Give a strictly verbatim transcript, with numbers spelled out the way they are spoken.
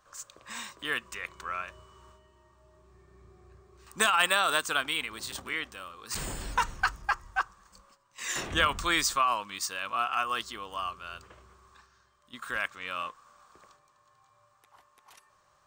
You're a dick, bro. No, I know. That's what I mean. It was just weird, though. It was. Yo, please follow me, Sam. I, I like you a lot, man. You crack me up.